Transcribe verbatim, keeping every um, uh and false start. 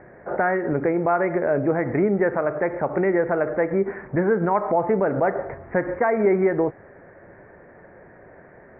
लगता है कई बार एक जो है ड्रीम जैसा लगता है, एक सपने जैसा लगता है कि this is not possible, but सच्चाई यही है दोस्तों।